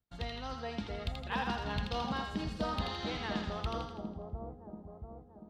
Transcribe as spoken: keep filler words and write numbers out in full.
En los veinte, trabajando macizo, llenándonos